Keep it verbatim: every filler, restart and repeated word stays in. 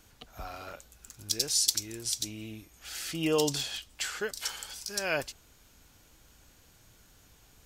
Uh, this is the field trip that